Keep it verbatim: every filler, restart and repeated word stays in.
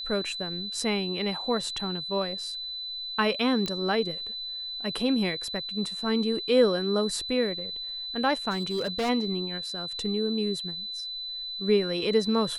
approached them, saying in a hoarse tone of voice, "I am delighted. I came here expecting to find you ill and low-spirited, and I find you abandoning yourself to new amusements. Really, it is most